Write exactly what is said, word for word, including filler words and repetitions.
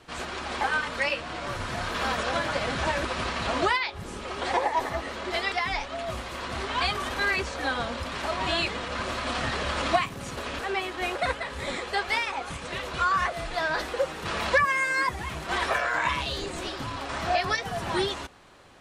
Ah, great. Wet! Energetic. Inspirational. Deep. Wet. Amazing. The best. Awesome. Brad! Crazy. It was sweet.